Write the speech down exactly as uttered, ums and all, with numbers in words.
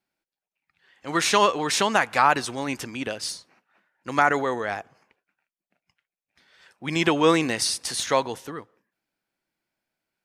And we're shown, we're shown that God is willing to meet us, no matter where we're at. We need a willingness to struggle through.